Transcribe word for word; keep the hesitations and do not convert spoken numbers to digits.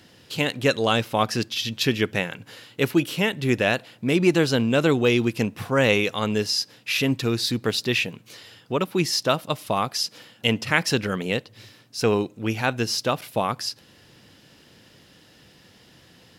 can't get live foxes ch- to Japan. If we can't do that, maybe there's another way we can prey on this Shinto superstition. What if we stuff a fox and taxidermy it? So we have this stuffed fox.